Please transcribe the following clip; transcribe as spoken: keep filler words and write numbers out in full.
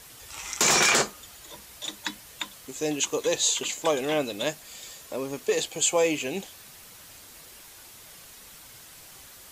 We've then just got this just floating around in there, and with a bit of persuasion